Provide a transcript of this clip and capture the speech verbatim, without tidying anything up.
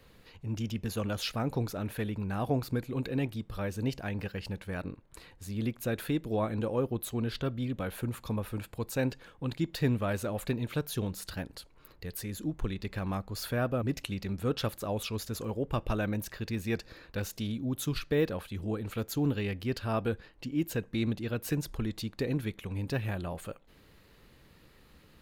in die die besonders schwankungsanfälligen Nahrungsmittel- und Energiepreise nicht eingerechnet werden. Sie liegt seit Februar in der Eurozone stabil bei fünf Komma fünf Prozent und gibt Hinweise auf den Inflationstrend. Der C S U-Politiker Markus Ferber, Mitglied im Wirtschaftsausschuss des Europaparlaments, kritisiert, dass die E U zu spät auf die hohe Inflation reagiert habe, die E Z B mit ihrer Zinspolitik der Entwicklung hinterherlaufe.